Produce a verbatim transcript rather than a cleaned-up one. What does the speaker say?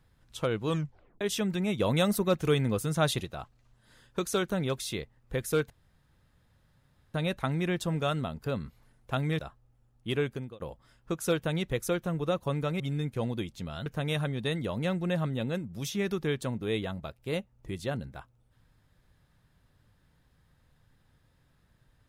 철분, 칼슘 등의 영양소가 들어있는 것은 사실이다. 흑설탕 역시 백설탕에 당밀을 첨가한 만큼 당밀다. 이를 근거로 흑설탕이 백설탕보다 건강에 있는 경우도 있지만 설탕에 함유된 영양분의 함량은 무시해도 될 정도의 양밖에 되지 않는다.